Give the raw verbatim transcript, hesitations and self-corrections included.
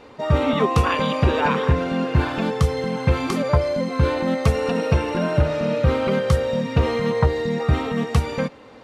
Yuk baiklah.